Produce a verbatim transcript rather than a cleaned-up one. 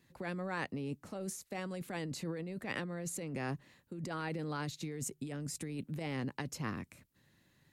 Ramaratne, close family friend to Renuka Amarasinghe, who died in last year's Yonge Street van attack.